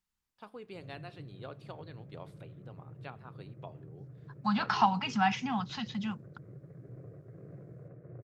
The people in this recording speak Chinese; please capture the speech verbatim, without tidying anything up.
它会变干，但是你要挑那种比较肥的嘛，这样它可以保留。我觉得烤我更喜欢吃那种脆脆就